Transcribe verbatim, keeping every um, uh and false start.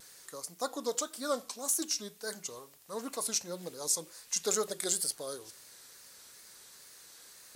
kasno. Tako da čak i jedan klasični tehničar, ne može biti klasični od mene, ja sam čitav život neke žice spajao.